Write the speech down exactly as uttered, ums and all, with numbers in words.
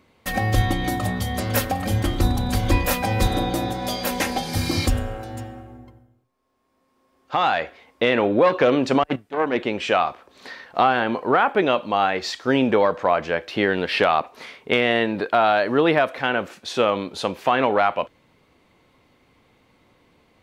Hi, and welcome to my door making shop. I'm wrapping up my screen door project here in the shop, and uh, I really have kind of some, some final wrap up.